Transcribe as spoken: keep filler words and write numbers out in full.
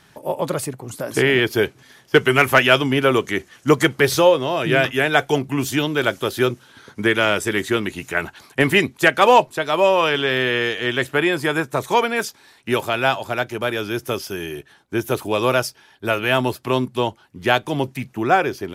otra circunstancia. Sí, ese, ese penal fallado, mira lo que lo que pesó, ¿no? Ya, ya en la conclusión de la actuación de la selección mexicana. En fin, se acabó, se acabó el, eh, la experiencia de estas jóvenes y ojalá, ojalá que varias de estas, eh, de estas jugadoras las veamos pronto ya como titulares en